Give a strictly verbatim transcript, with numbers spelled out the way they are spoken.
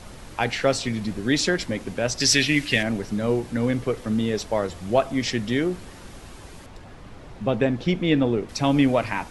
I trust you to do the research, make the best decision you can with no no input from me as far as what you should do. But then keep me in the loop. Tell me what happened.